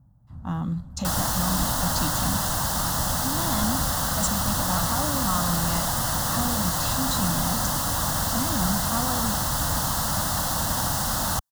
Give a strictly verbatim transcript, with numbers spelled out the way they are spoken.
um, take that moment of teaching. And then, as we think about how are we modeling it, how are we teaching it, and how are we